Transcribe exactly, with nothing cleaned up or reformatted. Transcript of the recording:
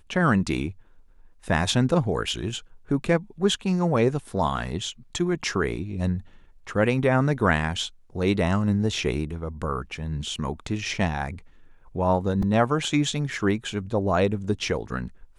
Charanti fastened the horses, who kept whisking away the flies, to a tree, and, treading down the grass, lay down in the shade of a birch and smoked his shag, while the never-ceasing shrieks of delight of the children